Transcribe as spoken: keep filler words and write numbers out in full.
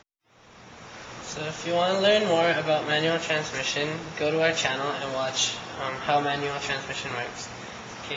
So if you want to learn more about manual transmission, go to our channel and watch um, how manual transmission works.